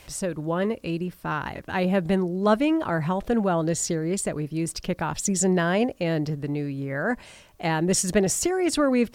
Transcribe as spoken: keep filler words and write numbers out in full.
Episode one eighty-five. I have been loving our health and wellness series that we've used to kick off season nine and the new year. And this has been a series where we've